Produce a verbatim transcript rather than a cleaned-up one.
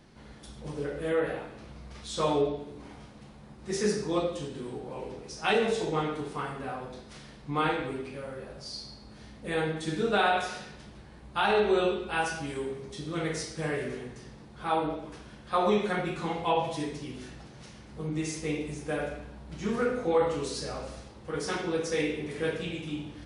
of their area. So this is good to do always. I also want to find out my weak areas. And to do that, I will ask you to do an experiment. How, how we can become objective on this thing is that you record yourself. For example, let's say in the creativity,